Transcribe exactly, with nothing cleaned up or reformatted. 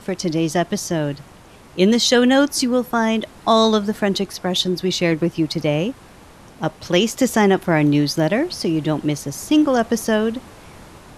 for today's episode. In the show notes, you will find all of the French expressions we shared with you today, a place to sign up for our newsletter so you don't miss a single episode,